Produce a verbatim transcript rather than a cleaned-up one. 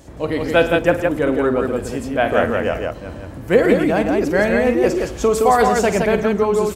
Okay, because that's the depth we've got to worry about if it's hitting back. Right, right, yeah, yeah, yeah. Very neat ideas, very neat ideas. So as far as the second bedroom goes,